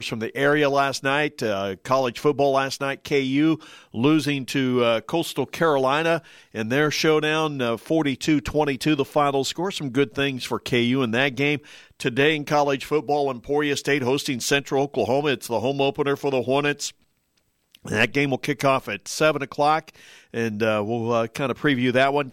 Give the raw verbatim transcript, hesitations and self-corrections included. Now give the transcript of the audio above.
from the area last night, uh, college football last night, K U losing to uh, Coastal Carolina in their showdown, uh, forty-two twenty-two, the final score. Some good things for K U in that game. Today in college football, Emporia State hosting Central Oklahoma. It's the home opener for the Hornets. That game will kick off at seven o'clock, and uh, we'll uh, kind of preview that one.